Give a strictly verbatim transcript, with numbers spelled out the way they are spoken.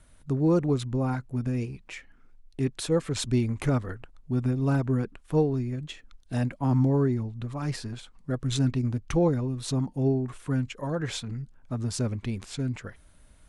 The wood was black with age, its surface being covered with elaborate foliage and armorial devices representing the toil of some old French artisan of the seventeenth century.